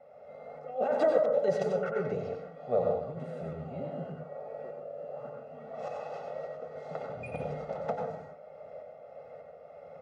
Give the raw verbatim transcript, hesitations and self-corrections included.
I'll have to report this to McCready. Well, good for you.